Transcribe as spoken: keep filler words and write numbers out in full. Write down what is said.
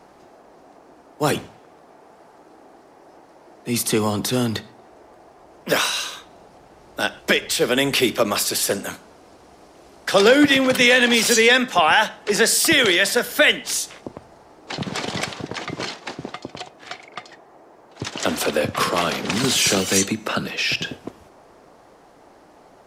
Wait. These two aren't turned. That bitch of an innkeeper must have sent them. Colluding with the enemies of the Empire is a serious offence. And for their crimes shall they be punished.